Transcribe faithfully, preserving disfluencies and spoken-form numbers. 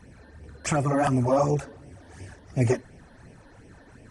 travel around the world, you know, get